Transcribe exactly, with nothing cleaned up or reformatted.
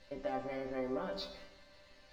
that very, very much.